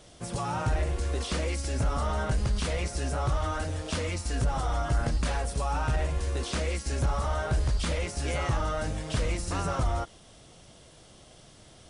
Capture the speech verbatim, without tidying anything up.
That's why the chase is on, chase is on, chase is on. That's why the chase is on, chase is yeah. on, chase is on.